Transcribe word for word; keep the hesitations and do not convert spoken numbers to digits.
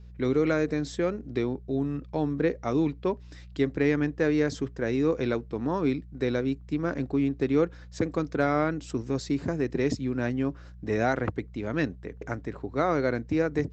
logró la detención de un hombre adulto quien previamente había sustraído el automóvil de la víctima, en cuyo interior se encontraban sus dos hijas de tres y un año de edad respectivamente. Ante el juzgado de garantía de